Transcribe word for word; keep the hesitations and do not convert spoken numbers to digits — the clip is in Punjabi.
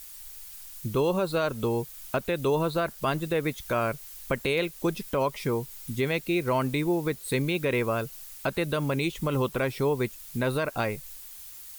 ਦੋ ਹਜ਼ਾਰ ਦੋ ਅਤੇ ਦੋ ਹਜ਼ਾਰ ਪੰਜ ਦੇ ਵਿਚਕਾਰ, ਪਟੇਲ ਕੁਝ ਟਾਕ ਸ਼ੋਅ ਜਿਵੇਂ ਕਿ ਰੌਨਡਿਵੂ ਵਿਦ ਸਿਮੀ ਗਰੇਵਾਲ ਅਤੇ ਦ ਮਨੀਸ਼ ਮਲਹੋਤਰਾ ਸ਼ੋਅ ਵਿੱਚ ਨਜ਼ਰ ਆਏ।